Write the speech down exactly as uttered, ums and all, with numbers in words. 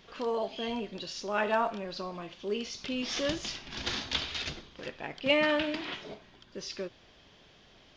cool thing. You can just slide out and there's all my fleece pieces. Put it back in. This goes